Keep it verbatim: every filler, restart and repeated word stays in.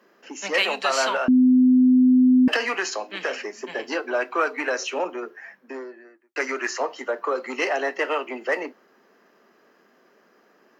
officielle. Un caillou de sang. La... Un caillou de sang, tout mmh. à fait. C'est-à-dire mmh. de la coagulation de, de, de caillot de sang qui va coaguler à l'intérieur d'une veine et